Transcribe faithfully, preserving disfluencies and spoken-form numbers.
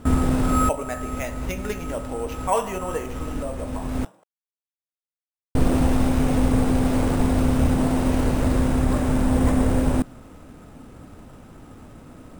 problematic hand, tingling in your toes. How do you know that you truly love your partner?